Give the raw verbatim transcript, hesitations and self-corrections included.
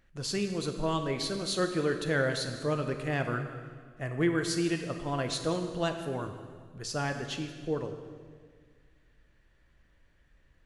The scene was upon the semicircular terrace in front of the cavern, and we were seated upon a stone platform beside the chief portal.